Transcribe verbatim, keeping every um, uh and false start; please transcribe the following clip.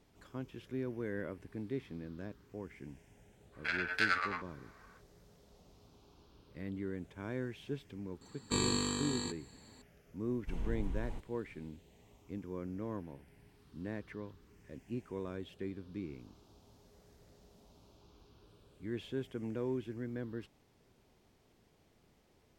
consciously aware of the condition in that portion of your physical body. And your entire system will quickly and smoothly move to bring that portion into a normal, natural, and equalized state of being. Your system knows and remembers